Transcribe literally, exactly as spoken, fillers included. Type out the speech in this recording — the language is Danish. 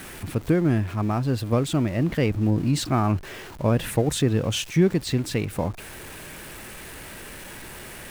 fordømme Hamas' voldsomme angreb mod Israel og at fortsætte og styrke tiltag for